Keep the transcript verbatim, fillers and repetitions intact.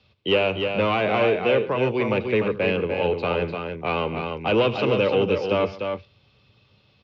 Yeah, yeah, no, I, I they're probably my favorite band of all time. Um, I love some of their older stuff.